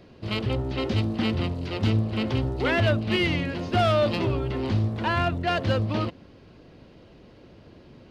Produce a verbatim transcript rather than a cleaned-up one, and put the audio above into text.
When I feel so good, I've got the book.